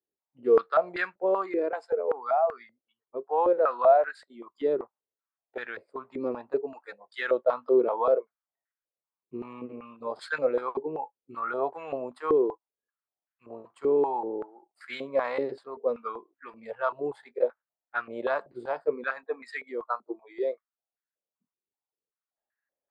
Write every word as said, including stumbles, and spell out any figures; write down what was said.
Yo también puedo llegar a ser abogado y, y me puedo graduar si yo quiero, pero es que últimamente como que no quiero tanto graduarme. Mm, no sé, no le veo como, no le veo como mucho, mucho fin a eso cuando lo mío es la música. A mí la, tú sabes que a mí la gente me dice que yo canto muy bien.